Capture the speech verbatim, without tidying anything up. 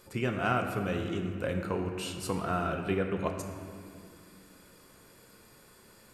Thien är för mig inte en coach som är redo att